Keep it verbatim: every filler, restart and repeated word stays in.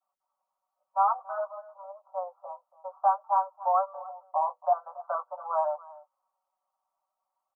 Nonverbal communication is sometimes more meaningful than the spoken word.